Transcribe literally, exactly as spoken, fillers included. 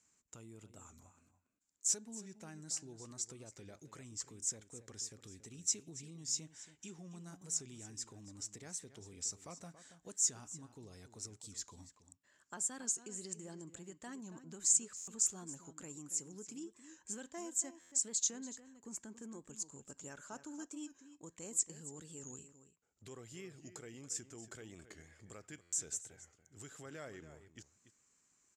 та Йордану. Це було вітальне слово настоятеля Української церкви Пресвятої Трійці у Вільнюсі, ігумена Василіянського монастиря святого Йосафата, отця Миколая Козалківського. А зараз із різдвяним привітанням до всіх православних українців у Литві звертається священник Константинопольського патріархату в Литві отець Георгій Рой. Дорогі українці та українки, брати та сестри, вихваляємо і